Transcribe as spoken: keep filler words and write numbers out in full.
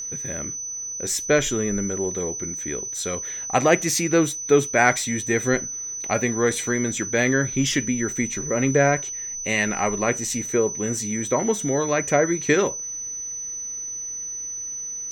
with him, especially in the middle of the open field. So I'd like to see those those backs used different. I think Royce Freeman's your banger. He should be your feature running back. And I would like to see Phillip Lindsay used almost more like Tyreek Hill.